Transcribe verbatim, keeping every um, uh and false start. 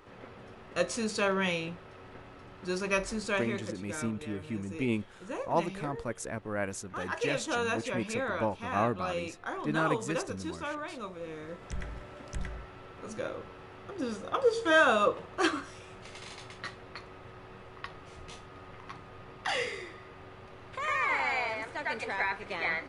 a two-star ring. Just like a two-star haircut. Strange as it may seem to a human being, all the complex apparatus of digestion, which makes up the bulk of our bodies, did not exist in the Martians. That's a two-star ring over there. Let's go. I'm just, I'm just felt. Hey, I'm stuck in traffic again.